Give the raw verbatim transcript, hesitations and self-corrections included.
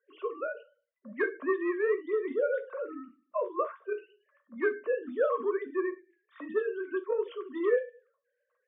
Sorular. Gökleri ve yeri yaratan Allah'tır. Gökten yağmur indirip size rızık olsun diye